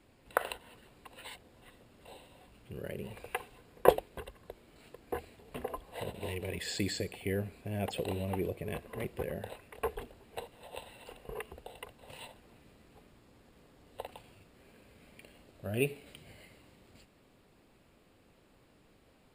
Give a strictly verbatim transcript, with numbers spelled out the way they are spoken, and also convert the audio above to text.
Alrighty. Anybody seasick here? That's what we want to be looking at right there. Alrighty.